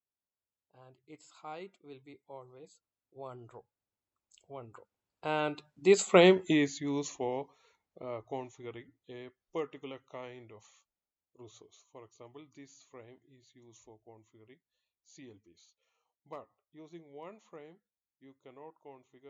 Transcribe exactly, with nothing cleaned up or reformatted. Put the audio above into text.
and its height will be always one row one row and this frame is used for uh, configuring a particular kind of resource. For example, this frame is used for configuring C L Bs, but using one frame you cannot configure